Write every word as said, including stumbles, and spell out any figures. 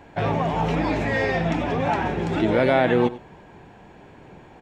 ဒီဘက်ကတို့